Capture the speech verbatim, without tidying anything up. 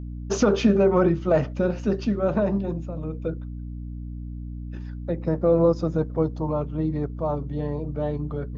Adesso ci devo riflettere se ci guadagno in salute. Perché non lo so se poi tu arrivi e poi vien- vengo e